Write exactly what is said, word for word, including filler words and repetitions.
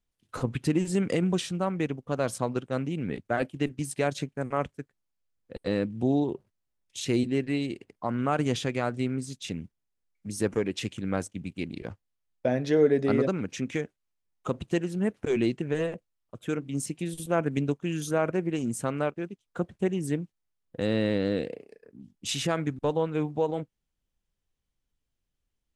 Kapitalizm en başından beri bu kadar saldırgan değil mi? Belki de biz gerçekten artık e, bu şeyleri anlar yaşa geldiğimiz için bize böyle çekilmez gibi geliyor. Bence öyle değil. Anladın mı? Çünkü kapitalizm hep böyleydi ve atıyorum bin sekiz yüzlerde, bin dokuz yüzlerde bile insanlar diyordu ki kapitalizm e, şişen bir balon ve bu balon